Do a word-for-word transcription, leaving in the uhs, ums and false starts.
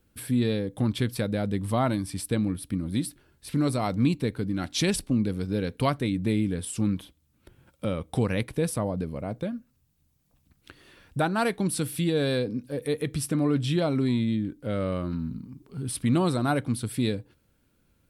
fie concepția de adecvare în sistemul spinozist. Spinoza admite că din acest punct de vedere toate ideile sunt uh, corecte sau adevărate, dar n-are cum să fie, epistemologia lui uh, Spinoza n-are cum să fie